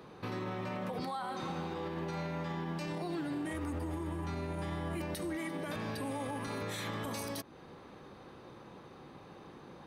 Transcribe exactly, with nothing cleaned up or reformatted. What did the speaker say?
Pour moi, ont le même goût et tous les bateaux portent